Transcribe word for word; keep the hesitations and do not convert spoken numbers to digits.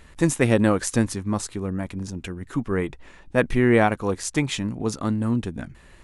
Since they had no extensive muscular mechanism to recuperate, that periodical extinction was unknown to them.